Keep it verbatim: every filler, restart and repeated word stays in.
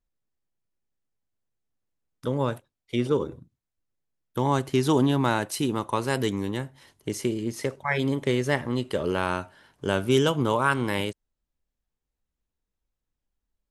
Đúng rồi. Thí dụ Đúng rồi, thí dụ như mà chị mà có gia đình rồi nhá, thì chị sẽ quay những cái dạng như kiểu là là vlog nấu ăn này.